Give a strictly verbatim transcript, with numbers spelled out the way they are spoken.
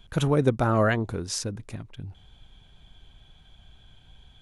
"Cut away the bower anchors," said the captain.